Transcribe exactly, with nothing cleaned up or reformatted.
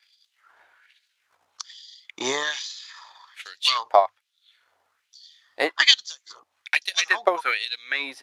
Yes. For a cheap well, pop. It, I gotta tell you something. I did, I did both of it. It amazed